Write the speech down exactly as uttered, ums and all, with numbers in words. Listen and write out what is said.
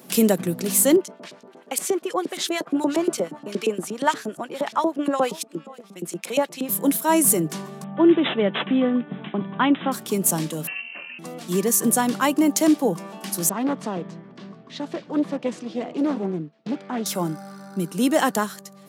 Kinder glücklich sind? Es sind die unbeschwerten Momente, in denen sie lachen und ihre Augen leuchten, wenn sie kreativ und frei sind, unbeschwert spielen und einfach Kind sein dürfen. Jedes in seinem eigenen Tempo, zu seiner Zeit. Schaffe unvergessliche Erinnerungen mit Eichhorn. Mit Liebe erdacht